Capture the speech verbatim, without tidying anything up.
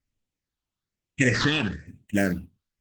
Crecer, claro.